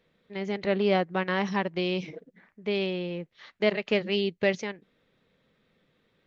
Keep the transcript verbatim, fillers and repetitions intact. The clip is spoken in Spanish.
en realidad van a dejar de, de, de requerir perso-